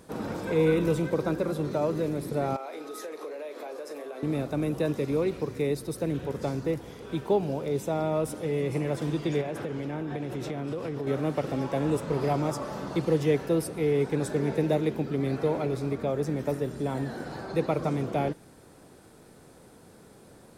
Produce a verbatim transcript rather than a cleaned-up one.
Eh, los importantes resultados de nuestra industria licorera de Caldas en el año inmediatamente anterior y por qué esto es tan importante y cómo esa eh, generación de utilidades terminan beneficiando al gobierno departamental en los programas y proyectos eh, que nos permiten darle cumplimiento a los indicadores y metas del plan departamental.